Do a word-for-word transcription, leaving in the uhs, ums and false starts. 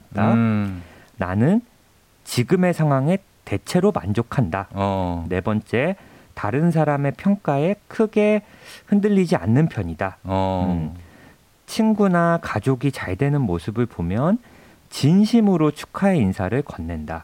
음. 나는 지금의 상황에 대체로 만족한다. 어. 네 번째, 다른 사람의 평가에 크게 흔들리지 않는 편이다. 어. 음. 친구나 가족이 잘 되는 모습을 보면 진심으로 축하의 인사를 건넨다.